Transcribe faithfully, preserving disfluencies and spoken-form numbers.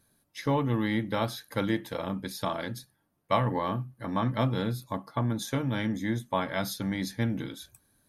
Chaudhuri Das Kalita besides Barua, among others, are common surnames used by Assamese Hindus.